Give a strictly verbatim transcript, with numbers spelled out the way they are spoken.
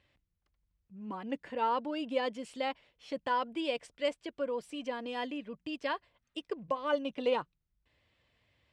मन खराब होई गेआ जिसलै शताब्दी ऐक्सप्रैस्स च परोसी जाने आह्‌ली रुट्टी चा इक बाल निकलेआ।